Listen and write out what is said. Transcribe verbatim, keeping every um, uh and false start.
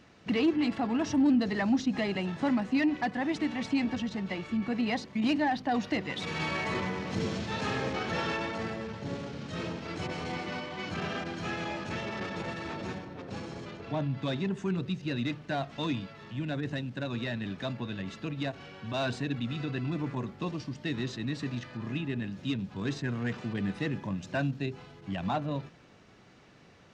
Increíble y fabuloso mundo de la música y la información a través de trescientos sesenta y cinco días llega hasta ustedes. Cuanto ayer fue noticia directa, hoy, y una vez ha entrado ya en el campo de la historia, va a ser vivido de nuevo por todos ustedes en ese discurrir en el tiempo, ese rejuvenecer constante llamado